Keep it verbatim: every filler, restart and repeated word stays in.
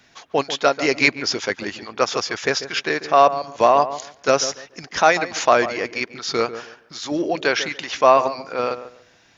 und dann die Ergebnisse verglichen. Und das, was wir festgestellt haben, war, dass in keinem Fall die Ergebnisse so unterschiedlich waren,